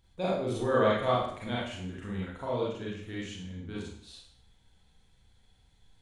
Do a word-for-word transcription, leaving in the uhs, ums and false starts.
That was where I caught the connection between a college education and business.